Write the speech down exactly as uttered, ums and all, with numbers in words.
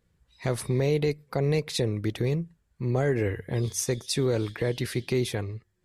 have made a connection between murder and sexual gratification.